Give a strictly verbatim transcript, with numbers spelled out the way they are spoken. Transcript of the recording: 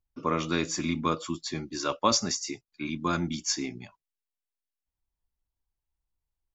порождается либо отсутствием безопасности, либо амбициями.